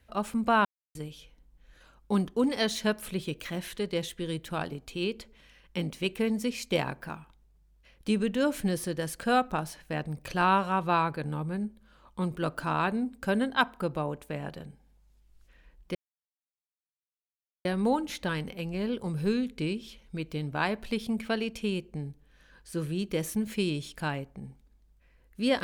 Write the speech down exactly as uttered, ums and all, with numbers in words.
offenbaren sich und unerschöpfliche Kräfte der Spiritualität entwickeln sich stärker. Die Bedürfnisse des Körpers werden klarer wahrgenommen und Blockaden können abgebaut werden. Der Mondsteinengel umhüllt dich mit den weiblichen Qualitäten sowie dessen Fähigkeiten. Wir